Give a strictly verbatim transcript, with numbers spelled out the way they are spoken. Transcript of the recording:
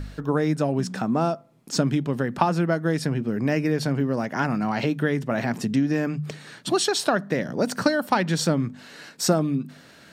grades always come up. Some people are very positive about grades. Some people are negative. Some people are like, I don't know, I hate grades, but I have to do them. So let's just start there. Let's clarify just some some